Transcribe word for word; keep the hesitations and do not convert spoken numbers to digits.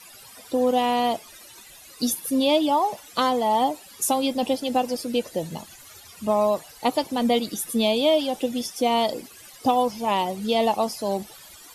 które istnieją, ale są jednocześnie bardzo subiektywne. Bo efekt Mandeli istnieje i oczywiście to, że wiele osób